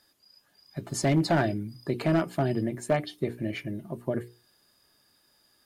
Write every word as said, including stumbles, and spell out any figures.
At the same time, they cannot find an exact definition of what a